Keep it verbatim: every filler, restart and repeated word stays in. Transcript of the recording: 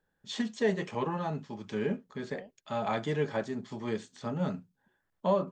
실제 이제 결혼한 부부들, 그래서 네. 아, 아기를 가진 부부에서는 어,